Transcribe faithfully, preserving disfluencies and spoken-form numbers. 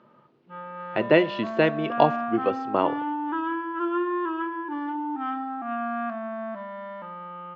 And then she sent me off with a smile.